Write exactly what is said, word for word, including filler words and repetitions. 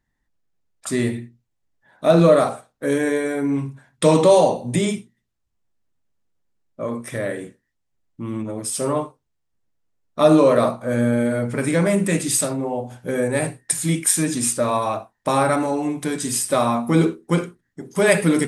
Sì. Allora, ehm, Totò di... Ok, mm, questo no. Allora, eh, praticamente ci stanno eh, Netflix, ci sta Paramount, ci sta... Quello, quel- qual è quello che